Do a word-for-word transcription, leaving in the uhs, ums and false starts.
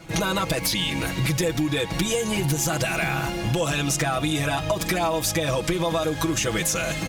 Na Petřín, kde bude pěnit zadara. Bohémská výhra od královského pivovaru Krušovice.